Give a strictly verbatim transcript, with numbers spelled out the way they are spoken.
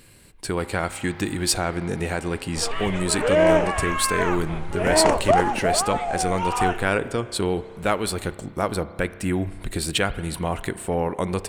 to like a feud that he was having, and he had like his own music done in the Undertale style, and the wrestler came out dressed up as an Undertale character. So that was like a that was a big deal, because the Japanese market for Undertale